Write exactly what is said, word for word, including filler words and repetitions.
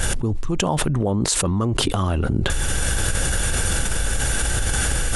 We'll put off at once for Monkey Island.